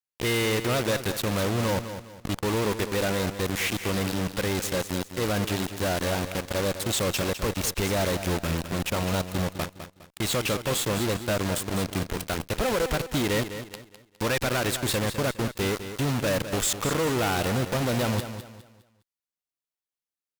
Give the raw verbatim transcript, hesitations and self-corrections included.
E Don Alberto insomma è uno di coloro che veramente è riuscito nell'impresa di evangelizzare anche attraverso i social e poi di spiegare ai giovani, cominciamo un attimo qua, che i social possono diventare uno strumento importante. Però vorrei partire, vorrei parlare, scusami ancora con te, di un verbo, scrollare. Noi quando andiamo